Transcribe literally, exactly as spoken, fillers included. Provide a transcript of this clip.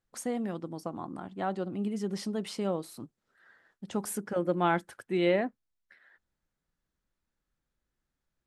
sevmiyordum o zamanlar. Ya diyordum İngilizce dışında bir şey olsun. Çok sıkıldım artık diye.